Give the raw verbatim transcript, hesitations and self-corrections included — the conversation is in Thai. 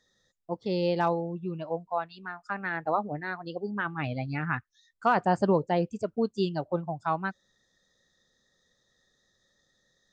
โอเคเราอยู่ในองค์กรนี้มาค่อนข้างนานแต่ว่าหัวหน้าคนนี้ก็เพิ่งมาใหม่อะไรเงี้ยค่ะเขาอาจจะสะดวกใจที่จะพูดจีนกับคนของเขามาก